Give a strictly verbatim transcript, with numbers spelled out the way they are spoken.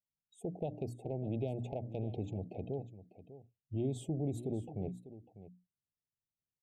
소크라테스처럼 위대한 철학자는 되지 못해도 예수 그리스도를 통해